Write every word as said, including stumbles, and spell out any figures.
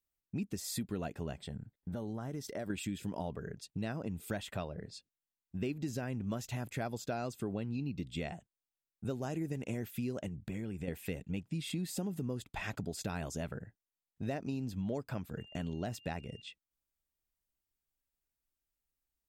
Meet the Superlight Collection, the lightest ever shoes from Allbirds, now in fresh colors. They've designed must-have travel styles for when you need to jet. The lighter-than-air feel and barely-there fit make these shoes some of the most packable styles ever. That means more comfort and less baggage.